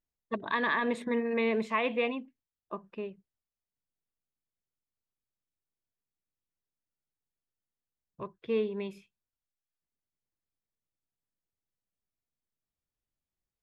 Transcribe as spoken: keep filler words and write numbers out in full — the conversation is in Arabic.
طب انا مش من مش عايز يعني. اوكي. اوكي ماشي.